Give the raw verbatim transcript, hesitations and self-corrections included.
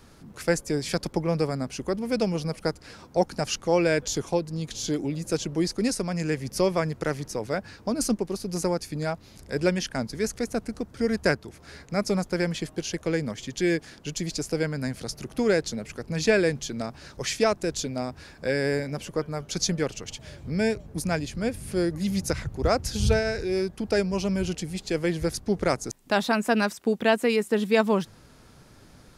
kwestie światopoglądowe na przykład, bo wiadomo, że na przykład okna w szkole, czy chodnik, czy ulica, czy boisko nie są ani lewicowe, ani prawicowe, one są po prostu do załatwienia dla mieszkańców. Jest kwestia tylko priorytetów, na co nastawiamy się w pierwszej kolejności, czy rzeczywiście stawiamy na infrastrukturę, czy na przykład na zieleń, czy na oświatę, czy na, e, na przykład na przedsiębiorczość. My uznaliśmy w Gliwicach akurat, że tutaj możemy rzeczywiście wejść we współpracę. Ta szansa na współpracę jest też w Jaworznie.